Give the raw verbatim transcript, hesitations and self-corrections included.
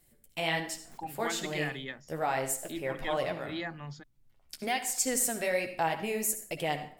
and unfortunately, yes. the rise of pure polyamory. No sé. Next to some very bad news, again,